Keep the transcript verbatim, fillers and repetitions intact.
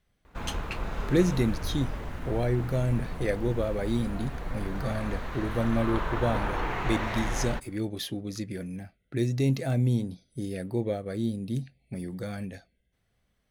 Pulezidenti ki owa Uganda eyagoba abayindi mu Uganda oluvannyuma lw'okuba nga beddizza ebyobusuubuzi byonna? Pulezidenti Amin ye yagoba abayindi mu Uganda.